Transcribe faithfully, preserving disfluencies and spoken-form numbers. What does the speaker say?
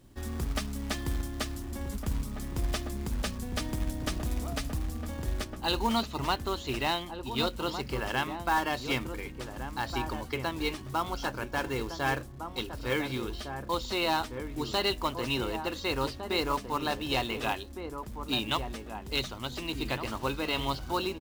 Algunos formatos se irán Algunos y otros se quedarán irán para siempre, quedarán así para como que siempre. También vamos a tratar de usar el fair use, o sea, usar el contenido de terceros pero por la vía legal. Y no, eso no significa que nos volveremos políticos